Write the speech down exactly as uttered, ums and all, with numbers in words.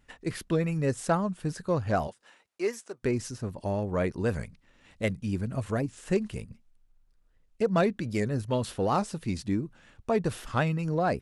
explaining that sound physical health is the basis of all right living, and even of right thinking. It might begin, as most philosophies do, by defining life,